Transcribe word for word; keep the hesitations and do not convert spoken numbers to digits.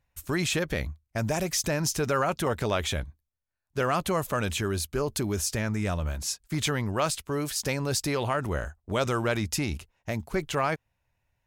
free shipping, and that extends to their outdoor collection. Their outdoor furniture is built to withstand the elements, featuring rust-proof stainless steel hardware, weather-ready teak, and quick-dry.